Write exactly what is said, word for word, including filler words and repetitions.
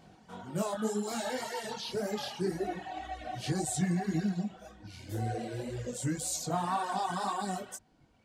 L'amour est cherché, Jésus, Jésus saint.